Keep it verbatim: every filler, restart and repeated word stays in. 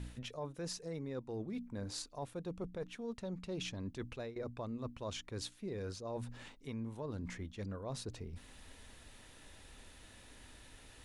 of this amiable weakness offered a perpetual temptation to play upon Laploshka's fears of involuntary generosity.